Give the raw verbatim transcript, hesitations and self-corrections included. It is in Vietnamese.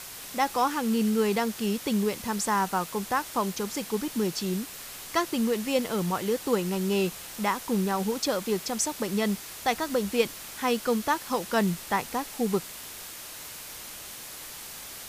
Đã có hàng nghìn người đăng ký tình nguyện tham gia vào công tác phòng chống dịch covid mười chín. Các tình nguyện viên ở mọi lứa tuổi ngành nghề đã cùng nhau hỗ trợ việc chăm sóc bệnh nhân tại các bệnh viện hay công tác hậu cần tại các khu vực.